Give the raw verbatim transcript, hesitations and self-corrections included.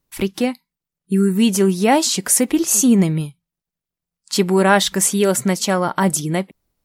Африке и увидел ящик с апельсинами. Чебурашка съел сначала один апельсин,